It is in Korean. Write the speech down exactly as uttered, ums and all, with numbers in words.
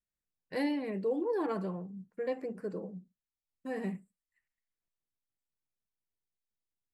네, 너무 잘하죠. 블랙핑크도. 네.